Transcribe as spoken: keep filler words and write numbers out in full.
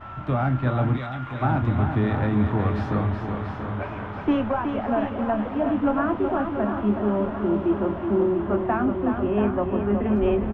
Anche al lavoro diplomatico che è in corso. Sì, guardi, allora, l'avvio diplomatico è partito subito, soltanto che dopo due o tre mesi